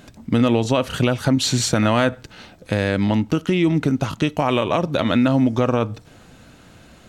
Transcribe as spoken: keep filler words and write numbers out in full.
من الوظائف خلال خمس سنوات منطقي يمكن تحقيقه على الأرض، أم أنه مجرد